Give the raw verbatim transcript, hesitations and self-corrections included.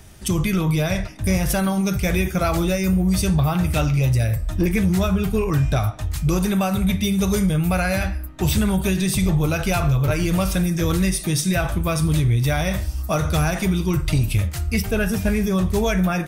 चोटिल हो गया है, कहीं ऐसा ना उनका कैरियर खराब हो जाए, ये मूवी से बाहर निकाल दिया जाए। लेकिन हुआ बिल्कुल उल्टा। दो दिन बाद उनकी टीम का कोई मेंबर आया, उसने मुकेश ऋषि को बोला कि आप घबराइए मत, सनी देओल ने स्पेशली आपके पास मुझे भेजा है और कहा है कि बिल्कुल ठीक है। इस तरह से सनी देओल को वो एडमायर